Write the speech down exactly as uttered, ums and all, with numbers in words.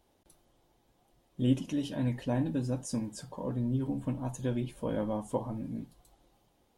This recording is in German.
Lediglich eine kleine Besatzung zur Koordinierung von Artilleriefeuer war vorhanden.